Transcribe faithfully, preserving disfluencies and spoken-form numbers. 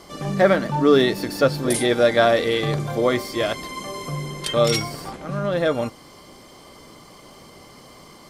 Haven't really successfully gave that guy a voice yet, because I don't really have one.